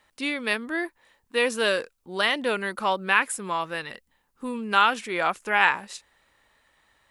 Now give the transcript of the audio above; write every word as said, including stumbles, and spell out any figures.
Do you remember? There's a landowner called Maximov in it, whom Nozdryov thrashed.